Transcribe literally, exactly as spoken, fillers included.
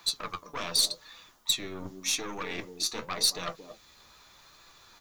a request to show a step-by-step